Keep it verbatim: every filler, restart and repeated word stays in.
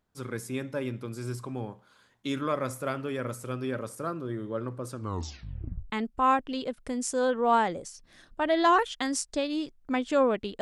se resienta y entonces es como irlo arrastrando y arrastrando y arrastrando. Digo, igual no pasa nada. And partly of concerned royalists, but a large and steady majority